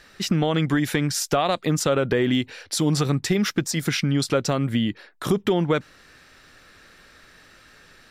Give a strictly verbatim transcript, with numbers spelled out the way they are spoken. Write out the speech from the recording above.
Morning Briefing, Startup Insider Daily, zu unseren themenspezifischen Newslettern wie Krypto und Web